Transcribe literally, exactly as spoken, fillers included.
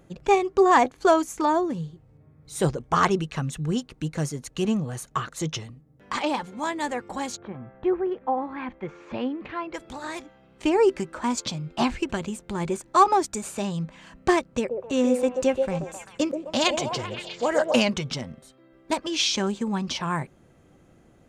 then blood flows slowly. So the body becomes weak because it's getting less oxygen. I have one other question. Do we all have the same kind of blood? Very good question. Everybody's blood is almost the same, but there is a difference. In antigens. What are antigens? Let me show you one chart.